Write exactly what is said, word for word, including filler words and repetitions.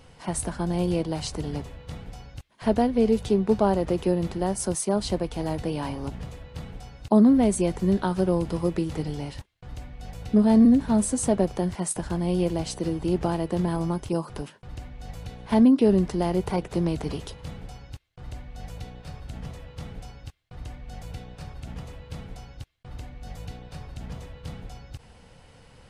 xəstəxanaya yerləşdirilib. Xəbər verir ki, bu barədə görüntülər sosial şəbəkələrdə yayılıb. Onun vəziyyətinin ağır olduğu bildirilir. Müğənninin hansı səbəbdən xəstəxanaya yerləşdirildiyi barədə məlumat yoxdur. Həmin görüntüləri təqdim edirik.